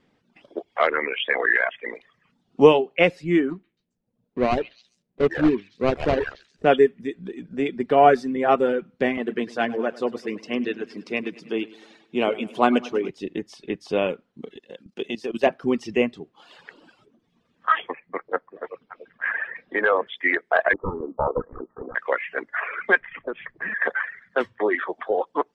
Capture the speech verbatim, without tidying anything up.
I don't understand what you're asking me. Well, F U, right? F U, yeah. right? So, yeah. so the, the the the guys in the other band have been saying, well, that's obviously intended. It's intended to be, you know, inflammatory. It's it's it's uh, is was that coincidental? You know, Steve, I, I don't even bother answering that question. It's just unbelievable.